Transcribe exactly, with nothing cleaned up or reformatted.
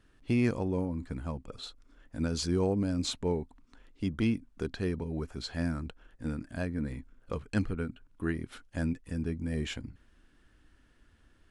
He alone can help us. And as the old man spoke, he beat the table with his hand in an agony of impotent grief and indignation.